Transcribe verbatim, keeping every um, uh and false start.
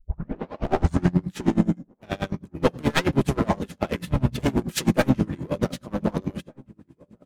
not being able to realise that it's not able to see danger really well. That's kind of one of the most dangerous really well.